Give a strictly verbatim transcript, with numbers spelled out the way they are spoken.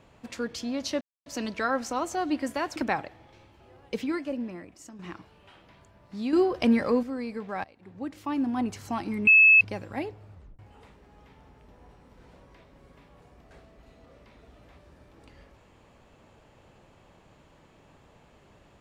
tortilla chips and a jar of salsa, because that's about it. If you were getting married somehow, you and your overeager bride would find the money to flaunt your new together, right?